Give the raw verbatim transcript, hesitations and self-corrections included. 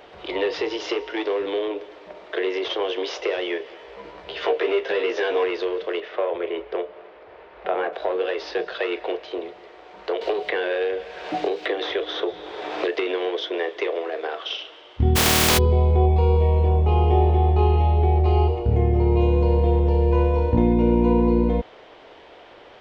Il ne saisissait plus dans le monde que les échanges mystérieux qui font pénétrer les uns dans les autres les formes et les tons par un progrès secret et continu dont aucun heurt, aucun sursaut ne dénonce ou n'interrompt la marche.